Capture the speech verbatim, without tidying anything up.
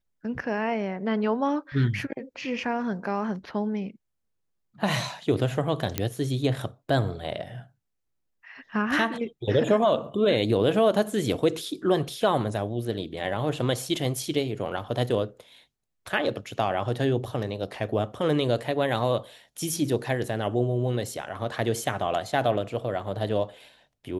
很可爱耶。奶牛猫是嗯，不是智商很高，很聪明哎呀，有的时候感觉自己也很笨嘞。啊？他你有的时候对，有的时候他自己会跳乱跳嘛，在屋子里边，然后什么吸尘器这一种，然后他就他也不知道，然后他又碰了那个开关，碰了那个开关，然后机器就开始在那儿嗡嗡嗡的响，然后他就吓到了，吓到了之后，然后他就。